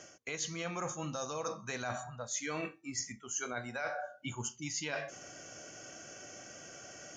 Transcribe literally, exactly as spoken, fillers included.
Es miembro fundador de la Fundación Institucionalidad y Justicia.